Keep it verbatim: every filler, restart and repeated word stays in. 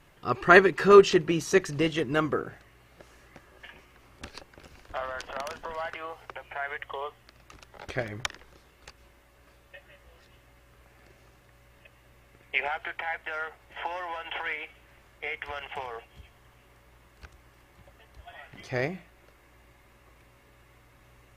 A private code should be six-digit number. Alright, so I will provide you the private code. Okay. You have to type there four one three eight one four. Okay.